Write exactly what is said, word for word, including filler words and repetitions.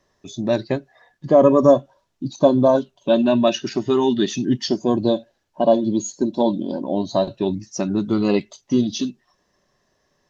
derken bir de arabada iki tane daha benden başka şoför olduğu için üç şoförde herhangi bir sıkıntı olmuyor. Yani on saat yol gitsen de dönerek gittiğin için